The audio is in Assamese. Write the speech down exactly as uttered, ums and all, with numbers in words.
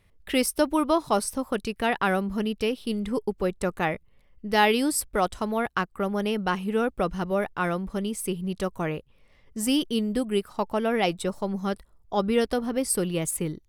খ্ৰীষ্টপূৰ্ব ষষ্ঠ শতিকাৰ আৰম্ভণিতে সিন্ধু উপত্যকাৰ দাৰিয়ুছ প্ৰথমৰ আক্ৰমণে বাহিৰৰ প্ৰভাৱৰ আৰম্ভণি চিহ্নিত কৰে যি ইণ্ডো গ্ৰীকসকলৰ ৰাজ্যসমূহত অবিৰতভাৱে চলি আছিল।